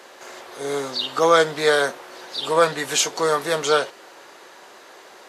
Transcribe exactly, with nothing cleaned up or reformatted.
gołębie, gołębi wyszukują. Wiem, że